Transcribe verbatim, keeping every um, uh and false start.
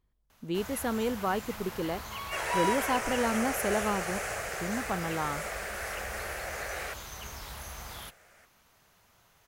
வீட்டு சமையல் வாய்க்கு பிடிக்கல, வெளிய சாப்பிடலாம்னா செலவாகும். என்ன பண்ணலாம்?